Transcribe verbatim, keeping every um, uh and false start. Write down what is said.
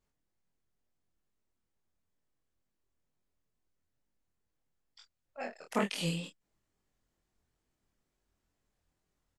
Porque